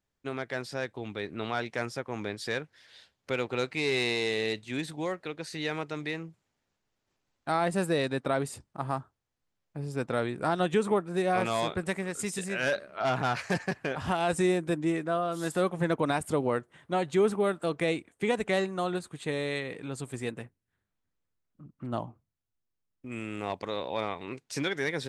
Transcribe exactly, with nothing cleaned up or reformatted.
no me alcanza de conven- no me alcanza a convencer, pero creo que Juice world creo que se llama también. Ah, ese es de, de Travis. Ajá. Ese es de Travis. Ah, no, Juice world. Sí, ah, O sí, no, pensé que sí, sí, sí, sí. eh, ajá. Ajá, sí, entendí. No, me estaba confundiendo con Astro World. No, Juice world, ok. Fíjate que a él no lo escuché lo suficiente. No. No, pero bueno, siento que tiene canciones